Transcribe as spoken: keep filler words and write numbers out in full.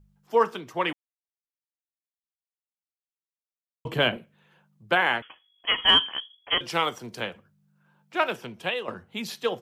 Fourth and twenty. Okay, back. Jonathan Taylor. Jonathan Taylor, he's still